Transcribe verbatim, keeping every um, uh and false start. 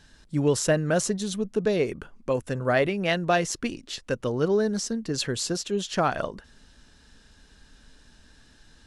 You will send messages with the babe, both in writing and by speech, that the little innocent is her sister's child.